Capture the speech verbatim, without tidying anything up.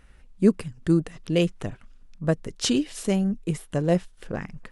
You can do that later. But the chief thing is the left flank.